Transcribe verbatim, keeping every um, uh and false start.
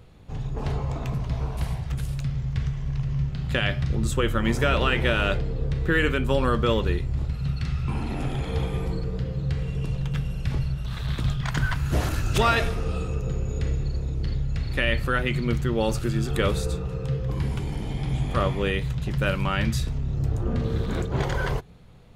Okay, we'll just wait for him. He's got like a period of invulnerability. What? Okay, forgot he can move through walls because he's a ghost. Should probably keep that in mind.